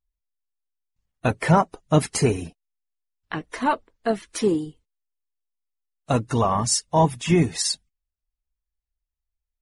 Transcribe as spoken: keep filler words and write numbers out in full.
A cup of tea. A cup of tea. A glass of juice.